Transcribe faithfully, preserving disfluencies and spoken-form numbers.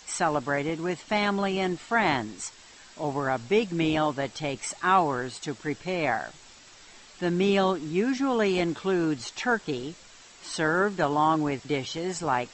celebrated with family and friends over a big meal that takes hours to prepare. The meal usually includes turkey, served along with dishes like